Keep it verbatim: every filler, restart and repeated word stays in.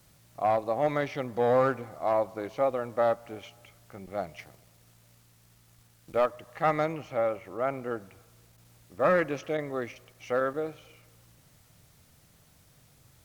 of the Home Mission Board of the Southern Baptist Convention. Doctor Cummins has rendered very distinguished service